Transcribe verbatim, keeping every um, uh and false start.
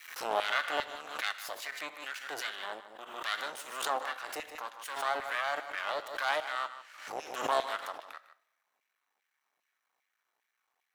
सुवाराक लागून कापसाचें पीक नश्ट जाल्ल्यान उत्पादन सुरू जावपा खातीर कच्चो माल वेळार मेळत काय ना हो दुबाव मारता म्हाका.